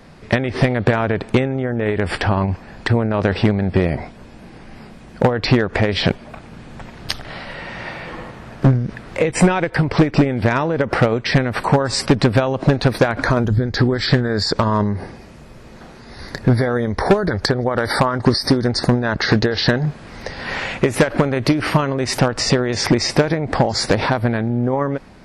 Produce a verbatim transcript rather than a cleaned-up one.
anything about it in your native tongue to another human being or to your patient. It's not a completely invalid approach, and of course the development of that kind of intuition is um, very important. And what I find with students from that tradition is that when they do finally start seriously studying pulse, they have an enormous